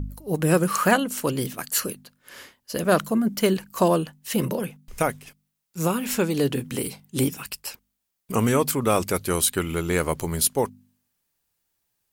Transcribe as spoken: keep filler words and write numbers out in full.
och behöver själv få livvaktsskydd. Så jag är välkommen till Carl Finnborg. Tack. Varför ville du bli livvakt? Ja, men jag trodde alltid att jag skulle leva på min sport.